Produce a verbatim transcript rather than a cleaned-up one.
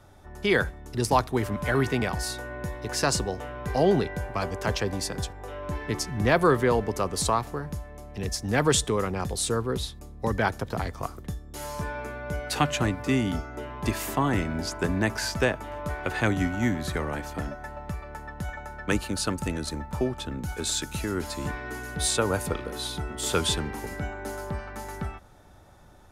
Here, it is locked away from everything else, accessible only by the Touch I D sensor. It's never available to other software, and it's never stored on Apple servers or backed up to iCloud. Touch I D defines the next step of how you use your iPhone, making something as important as security so effortless and so simple.